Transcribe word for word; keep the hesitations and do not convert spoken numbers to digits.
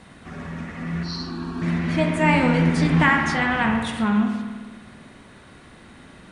现在有一只大蟑螂床。